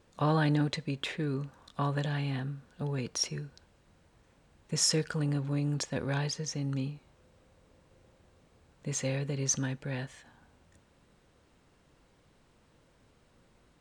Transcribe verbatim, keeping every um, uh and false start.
All I know to be true, all that I am, awaits you. This circling of wings that rises in me, this air that is my breath.